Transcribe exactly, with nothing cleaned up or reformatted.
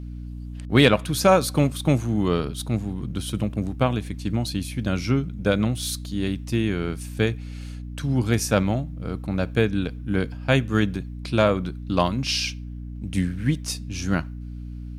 Oui, alors tout ça, ce qu'on, ce qu'on vous, euh, ce qu'on vous, de ce dont on vous parle, effectivement, c'est issu d'un jeu d'annonce qui a été euh, fait tout récemment, euh, qu'on appelle le Hybrid Cloud Launch du huit juin.